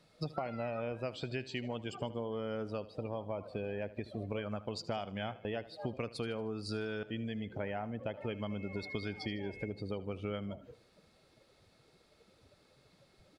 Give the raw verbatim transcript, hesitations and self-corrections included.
To fajne, zawsze dzieci i młodzież mogą zaobserwować, jak jest uzbrojona polska armia, jak współpracują z innymi krajami. Tak, tutaj mamy do dyspozycji, z tego co zauważyłem,